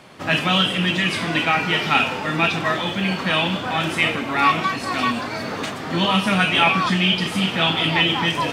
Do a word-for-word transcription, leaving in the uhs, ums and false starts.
as well as images from the Gatia Cup, where much of our opening film, On Safer Ground, is filmed. You will also have the opportunity to see film in many business